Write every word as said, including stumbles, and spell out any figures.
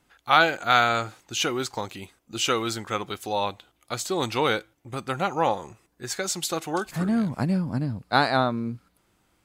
I, uh, the show is clunky. The show is incredibly flawed. I still enjoy it, but they're not wrong. It's got some stuff to work through. I know, man. I know, I know. I, um,